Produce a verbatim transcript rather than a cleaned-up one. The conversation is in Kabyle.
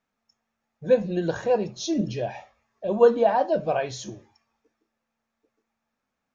Bab n lxiṛ ittenǧaḥ, awal iɛad abraïsu.